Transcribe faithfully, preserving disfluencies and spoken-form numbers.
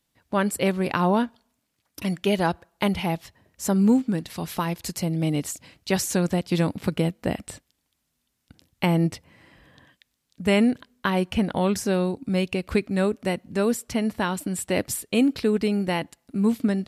once every hour and get up and have some movement for five to ten minutes, just so that you don't forget that. And then I can also make a quick note that those ten thousand steps, including that movement